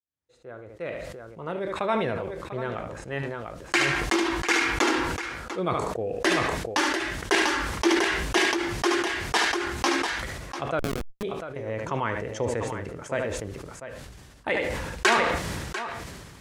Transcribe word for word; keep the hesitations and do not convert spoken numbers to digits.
してあげて、まあ、なるべく鏡などを見ながらですね、見ながらですね、うまくこう、うまくこう当たるように、えー、構えて調整してみてください。してみてください。はい。はい。